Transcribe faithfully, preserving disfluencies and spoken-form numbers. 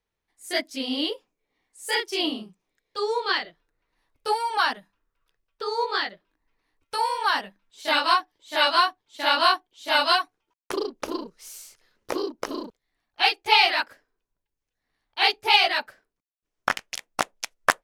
सची सची तू मर तू मर तू मर तू मर शावा शावा शावा शावा फू फू फू फू ਇੱਥੇ ਰੱਖ ਇੱਥੇ ਰੱਖ